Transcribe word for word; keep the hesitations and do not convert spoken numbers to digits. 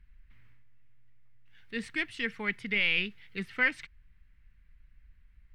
The scripture for today is First